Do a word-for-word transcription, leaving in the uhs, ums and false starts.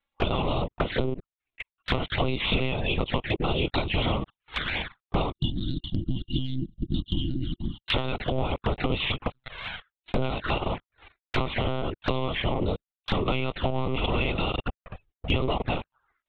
呃，本身做做一些那个作品呢，也感觉上，呃，这个跟我还不熟悉。现在看，当时做的时候呢，整个一个通往免费的一个脑袋，